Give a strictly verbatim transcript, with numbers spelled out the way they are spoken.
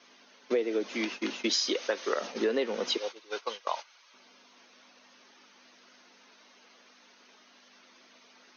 为这个剧去去写的歌，我觉得那种的契合度就会更高。